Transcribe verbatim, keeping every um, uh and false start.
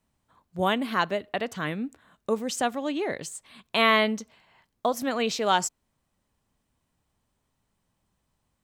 one habit at a time over several years. And ultimately, she lost